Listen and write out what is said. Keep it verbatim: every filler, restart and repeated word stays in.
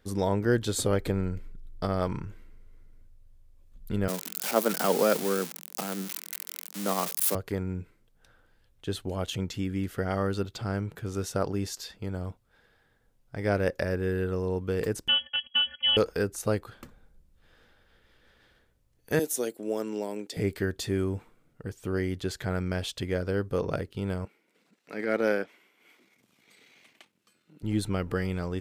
longer just so I can, um, you know, have an outlet where I'm not fucking just watching T V for hours at a time, because this at least, you know, I gotta edit it a little bit. It's it's like it's like one long take or two or three just kind of meshed together, but like, you know, I gotta use my brain at least